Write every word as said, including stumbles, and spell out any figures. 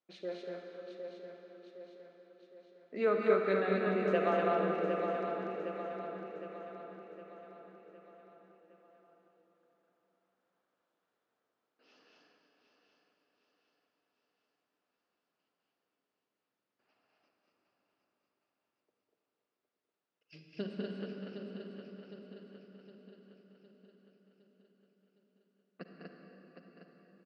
Yok yok önemli değil. Devam edelim.